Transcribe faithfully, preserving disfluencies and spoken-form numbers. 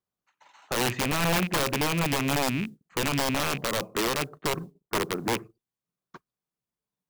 Adicionalmente, Adriano Legnani fue nominado para Peor Actor, pero perdió.